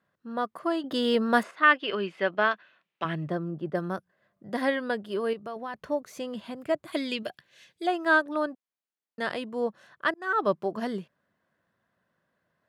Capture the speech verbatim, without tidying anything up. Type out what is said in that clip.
ꯃꯈꯣꯏꯒꯤ ꯃꯁꯥꯒꯤ ꯑꯣꯏꯖꯕ ꯄꯥꯟꯗꯝꯒꯤꯗꯃꯛ ꯙꯔꯃꯒꯤ ꯑꯣꯏꯕ ꯋꯥꯊꯣꯛꯁꯤꯡ ꯍꯦꯟꯒꯠꯍꯜꯂꯤꯕ ꯂꯩꯉꯥꯛꯂꯣꯟꯁꯤꯡꯅ ꯑꯩꯕꯨ ꯑꯅꯥꯕ ꯄꯣꯛꯍꯜꯂꯤ꯫